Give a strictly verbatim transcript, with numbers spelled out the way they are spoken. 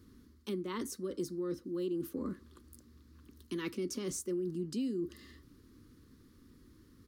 And that's what is worth waiting for. And I can attest that when you do,